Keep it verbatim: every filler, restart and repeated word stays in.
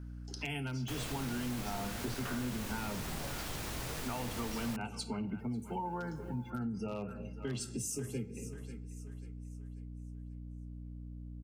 And I'm just wondering uh, if we can maybe have knowledge about when that's going to be coming forward in terms of very specific